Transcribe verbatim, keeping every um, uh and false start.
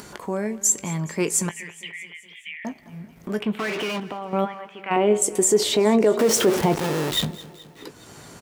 chords and create some. Looking forward to getting the ball rolling with you guys. This is Sharon Gilchrist with Peg Revolution.